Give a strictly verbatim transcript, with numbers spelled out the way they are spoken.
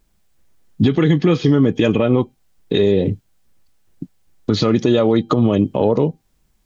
Yo, por ejemplo, sí me metí al rango, eh, pues ahorita ya voy como en oro,